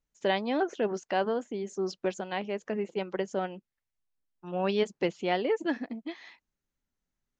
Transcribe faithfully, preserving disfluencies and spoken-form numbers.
extraños, rebuscados y sus personajes casi siempre son muy especiales.